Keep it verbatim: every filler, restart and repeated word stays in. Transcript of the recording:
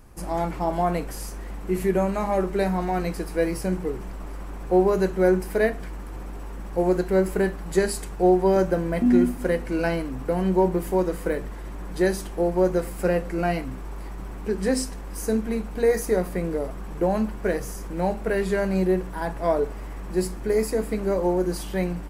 on harmonics. If you don't know how to play harmonics, it's very simple. Over the twelfth fret, over the twelfth fret, just over the metal fret line. Don't go before the fret, just over the fret line. Just simply place your finger. Don't press. No pressure needed at all. Just place your finger over the string